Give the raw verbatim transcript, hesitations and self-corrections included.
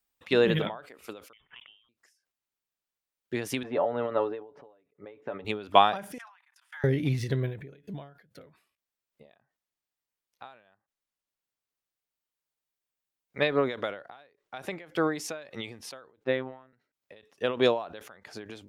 manipulated yeah. the market for the first weeks because he was the only one that was able to like make them, and he was buying. I feel like it's very easy to manipulate the market, though. Yeah, I don't know. Maybe it'll get better. I I think after reset, and you can start with day one, it it'll be a lot different because they're just